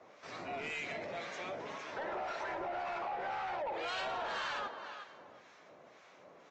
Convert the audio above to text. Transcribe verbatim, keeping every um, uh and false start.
Sí, ¿qué tal,